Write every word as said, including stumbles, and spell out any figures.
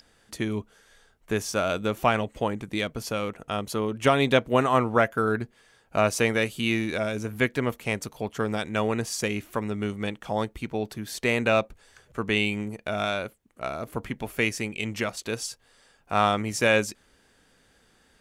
to this uh, the final point of the episode. Um, so Johnny Depp went on record uh, saying that he uh, is a victim of cancel culture and that no one is safe from the movement, calling people to stand up for being uh, uh, for people facing injustice. Um, he says,